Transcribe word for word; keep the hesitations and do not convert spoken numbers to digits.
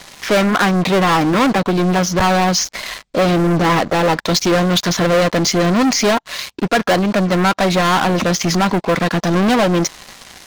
fem any rere any, no? Recollim les dades eh, de, de l'actuació del nostre servei d'atenció i denúncia i per tant intentem mapejar el racisme que ocorre a Catalunya o almenys